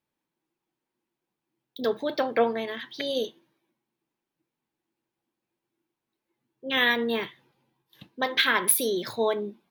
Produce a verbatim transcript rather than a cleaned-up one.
หนูพูดตรงๆเลยนะคะพี่ งานเนี่ย มันผ่าน สี่ คน